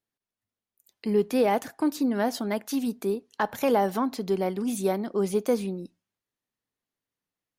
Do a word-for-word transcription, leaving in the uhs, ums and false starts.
Le théâtre continua son activité après la vente de la Louisiane aux États-Unis.